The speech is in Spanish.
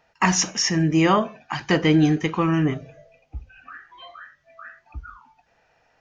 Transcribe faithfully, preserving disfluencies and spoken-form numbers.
Ascendió hasta teniente coronel.